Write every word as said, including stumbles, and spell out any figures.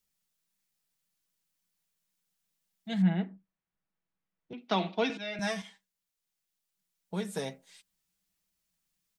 Uhum. Então, pois é, né? Pois é.